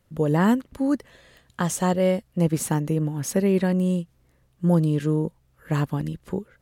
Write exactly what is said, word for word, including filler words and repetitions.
بلند بود، اثر نویسنده معاصر ایرانی منیرو روانی پور.